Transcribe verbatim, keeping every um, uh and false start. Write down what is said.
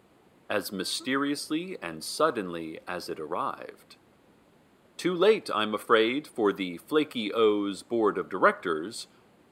as mysteriously and suddenly as it arrived. Too late, I'm afraid, for the Flaky O's board of directors,